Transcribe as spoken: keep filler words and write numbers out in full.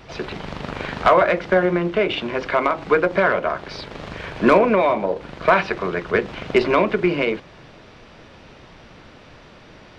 Our experimentation has come up with a paradox. No normal classical liquid is known to behave